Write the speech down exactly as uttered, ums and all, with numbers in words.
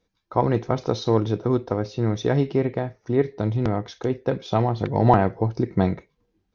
Kaunid vastassoolised õhutavad sinus jahikirge, flirt on sinu jaoks köitev, samas aga omajagu ohtlik mäng.